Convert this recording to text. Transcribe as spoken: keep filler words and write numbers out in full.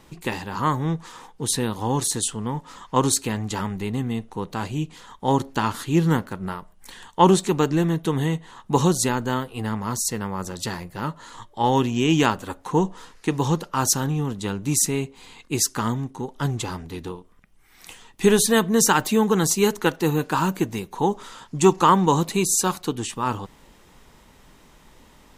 کہہ رہا ہوں اسے غور سے سنو اور اس کے انجام دینے میں کوتاہی اور تاخیر نہ کرنا، اور اس کے بدلے میں تمہیں بہت زیادہ انعامات سے نوازا جائے گا۔ اور یہ یاد رکھو کہ بہت آسانی اور جلدی سے اس کام کو انجام دے دو۔ پھر اس نے اپنے ساتھیوں کو نصیحت کرتے ہوئے کہا کہ دیکھو، جو کام بہت ہی سخت و دشوار ہو